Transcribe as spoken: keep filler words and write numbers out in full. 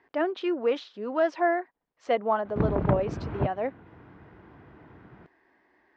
"Don't you wish you was her?" said one of the little boys to the other.